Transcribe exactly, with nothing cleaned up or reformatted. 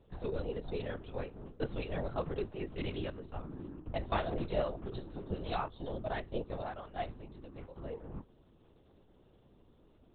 So we'll need a sweetener of choice. The sweetener will help reduce the acidity of the sauce. And finally, dill, which is completely optional, but I think it will add on nicely to the pickle flavor.